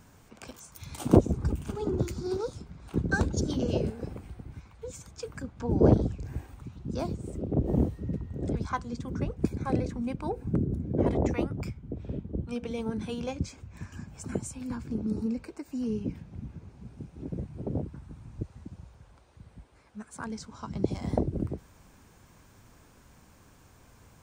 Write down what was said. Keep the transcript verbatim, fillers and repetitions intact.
Because he's a good boy, me, aren't you? He's such a good boy. Yes. So he had a little drink, had a little nibble, had a drink, nibbling on haylage. Isn't that so lovely, me? Look at the view. And that's our little hut in here.